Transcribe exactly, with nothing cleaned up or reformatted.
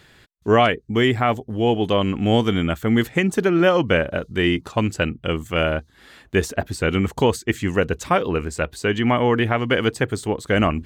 Right, we have warbled on more than enough, and we've hinted a little bit at the content of uh, this episode. And of course, if you've read the title of this episode, you might already have a bit of a tip as to what's going on.